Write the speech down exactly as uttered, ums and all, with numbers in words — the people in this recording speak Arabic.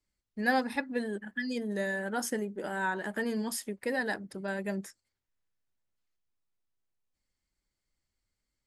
انما بحب الاغاني الراس اللي بيبقى على الاغاني المصري وكده، لا بتبقى جامده.